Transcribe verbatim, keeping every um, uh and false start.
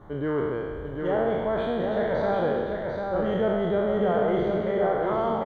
to do with it. If you have any questions, check us out at w w w dot a c k dot com.